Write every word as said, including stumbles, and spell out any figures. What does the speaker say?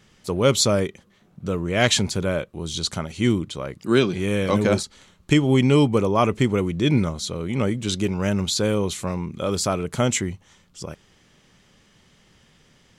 the website, the reaction to that was just kind of huge. Like, really? Yeah. Okay. It was people we knew, but a lot of people that we didn't know. So, you know, you're just getting random sales from the other side of the country. It's like,